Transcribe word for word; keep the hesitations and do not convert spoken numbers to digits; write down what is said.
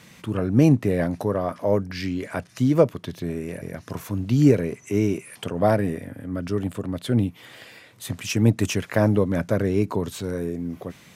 naturalmente è ancora oggi attiva, potete approfondire e trovare maggiori informazioni semplicemente cercando Meatare Records in qualche